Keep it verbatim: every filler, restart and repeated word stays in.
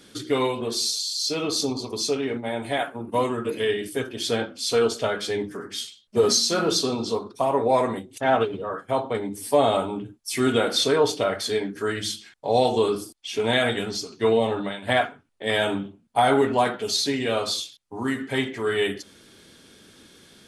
ago, the citizens of the city of Manhattan voted a fifty cent sales tax increase. The citizens of Pottawatomie County are helping fund through that sales tax increase all the shenanigans that go on in Manhattan. And I would like to see us repatriate